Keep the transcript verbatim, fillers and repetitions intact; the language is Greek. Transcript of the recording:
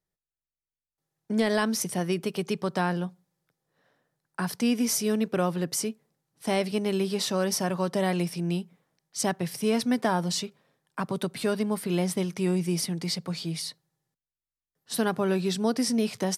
Μια λάμψη θα δείτε και τίποτα άλλο. Αυτή η δυσίωνη πρόβλεψη θα έβγαινε λίγες ώρες αργότερα αληθινή σε απευθείας μετάδοση από το πιο δημοφιλές δελτίο ειδήσεων της εποχής. Στον απολογισμό της νύχτας